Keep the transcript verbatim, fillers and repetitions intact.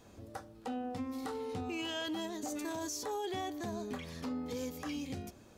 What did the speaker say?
Y en esta soledad pedirte